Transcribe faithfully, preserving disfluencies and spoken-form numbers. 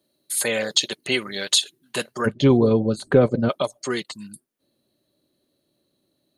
fair to the period that Bradua was governor of Britain.